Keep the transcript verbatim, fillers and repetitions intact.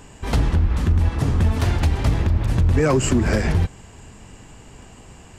मेरा उसूल है